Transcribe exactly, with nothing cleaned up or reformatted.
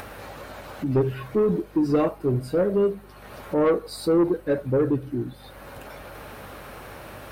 The food is often served or sold at barbecues.